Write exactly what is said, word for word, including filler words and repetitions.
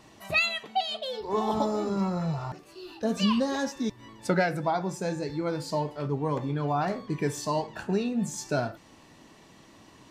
Centipede! Oh, that's nasty. So guys, the Bible says that you are the salt of the world. You know why? Because salt cleans stuff.